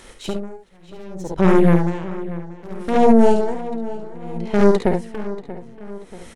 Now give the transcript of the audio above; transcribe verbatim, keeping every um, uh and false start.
She moved her hands upon her lap, and finally held her throat.